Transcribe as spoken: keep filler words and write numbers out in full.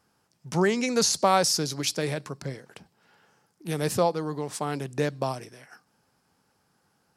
bringing the spices which they had prepared. You know, they thought they were going to find a dead body there.